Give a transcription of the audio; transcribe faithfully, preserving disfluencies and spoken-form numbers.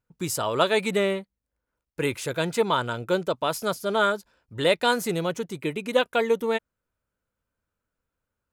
पिसावला काय कितें? प्रेक्षकांचें मानांकन तपासनासतनाच ब्लॅकान सिनेमाच्यो तिकेटी कित्याक काडल्यो तुवें?